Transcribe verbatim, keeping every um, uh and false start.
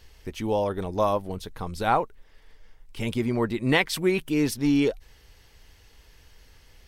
that you all are going to love once it comes out. Can't give you more. De- Next week is the